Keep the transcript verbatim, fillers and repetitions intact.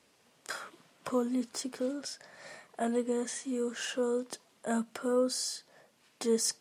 p- politicals, and I guess you should oppose this